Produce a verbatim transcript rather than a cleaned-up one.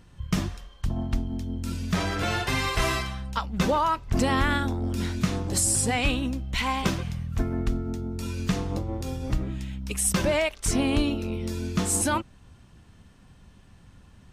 I walk down the same path, expecting something.